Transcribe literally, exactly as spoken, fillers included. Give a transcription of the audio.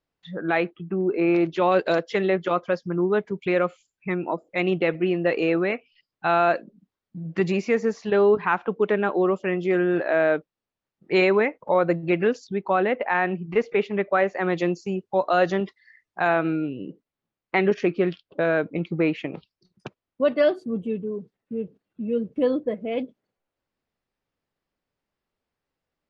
like to do a jaw uh, chin lift jaw thrust maneuver to clear off him of any debris in the airway. Uh, the G C S is slow, have to put in an oropharyngeal uh, airway, or the giddles we call it, and this patient requires emergency for urgent um, endotracheal uh, intubation. What else would you do? You, you'll tilt the head?